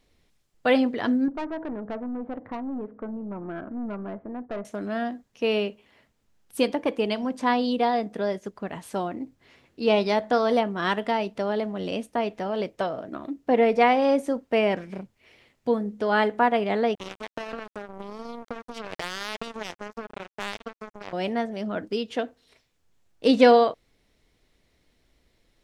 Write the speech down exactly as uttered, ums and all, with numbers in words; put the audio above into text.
Por ejemplo, a mí me pasa con un caso muy cercano y es con mi mamá. Mi mamá es una persona que siento que tiene mucha ira dentro de su corazón y a ella todo le amarga y todo le molesta y todo le todo, ¿no? Pero ella es súper puntual para ir a la iglesia todos los domingos y orar y se hace sus rosarios, sus novenas, mejor dicho. Y yo